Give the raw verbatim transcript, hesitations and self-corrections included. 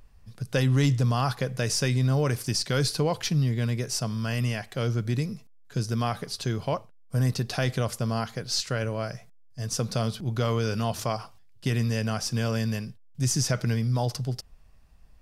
but they read the market. They say, you know what, if this goes to auction, you're going to get some maniac overbidding because the market's too hot. We need to take it off the market straight away. And sometimes we'll go with an offer, get in there nice and early, and then this has happened to me multiple times.